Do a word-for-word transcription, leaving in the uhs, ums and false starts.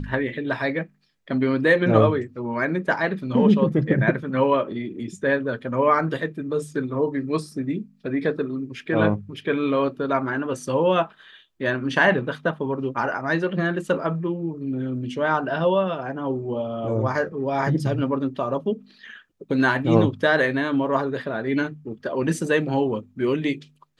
هل يحل حاجه؟ كان بيبقى متضايق منه اه. قوي، طب مع ان انت عارف ان هو شاطر، يعني عارف ان هو ي- يستاهل ده. كان هو عنده حته بس اللي هو بيبص دي، فدي كانت المشكله، اه. المشكله اللي هو طلع معانا. بس هو يعني مش عارف ده اختفى برضه. ع- انا عايز اقول لك إن انا لسه مقابله من من شويه على القهوه، انا اه. وواحد واحد صاحبنا برضه انت تعرفه. كنا قاعدين اه. وبتاع، لقيناه مره واحده داخل علينا وبتاع، ولسه زي ما هو بيقول لي